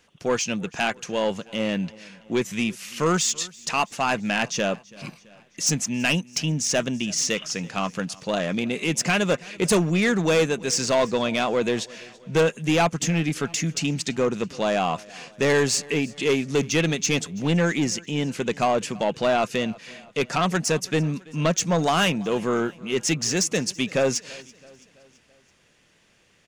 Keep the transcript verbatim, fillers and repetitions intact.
portion of the Pac twelve, and with the first top five matchup since nineteen seventy-six in conference play. I mean, it's kind of a it's a weird way that this is all going out, where there's the the opportunity for two teams to go to the playoff. There's a, a legitimate chance winner is in for the college football playoff in a conference that's been much maligned over its existence because